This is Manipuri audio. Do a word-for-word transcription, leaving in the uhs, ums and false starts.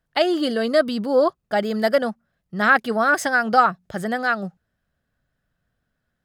ꯑꯩꯒꯤ ꯂꯣꯏꯅꯕꯤꯕꯨ ꯀꯔꯦꯝꯅꯒꯅꯨ! ꯅꯍꯥꯛꯀꯤ ꯋꯥꯉꯥꯡ ꯁꯉꯥꯡꯗꯣ ꯐꯖꯅ ꯉꯥꯡꯉꯨ!